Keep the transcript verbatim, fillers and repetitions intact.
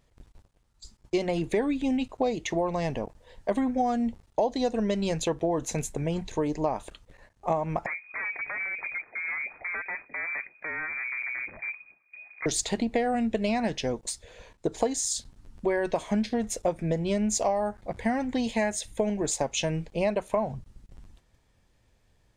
in a very unique way to Orlando. Everyone, all the other minions are bored since the main three left. Um, there's teddy bear and banana jokes. The place where the hundreds of minions are apparently has phone reception and a phone.